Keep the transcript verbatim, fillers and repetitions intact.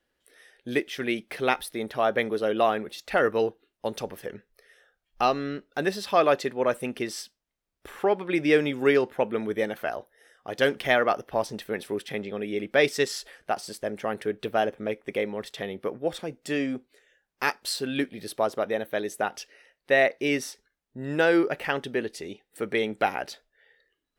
literally collapsed the entire Bengals O-line, which is terrible, on top of him. Um, and this has highlighted what I think is probably the only real problem with the N F L. I don't care about the pass interference rules changing on a yearly basis. That's just them trying to develop and make the game more entertaining. But what I do absolutely despise about the N F L is that there is no accountability for being bad.